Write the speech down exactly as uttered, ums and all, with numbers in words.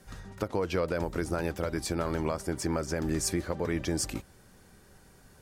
Također odajemo priznanje tradicionalnim vlasnicima zemlje i svih aboriđinskih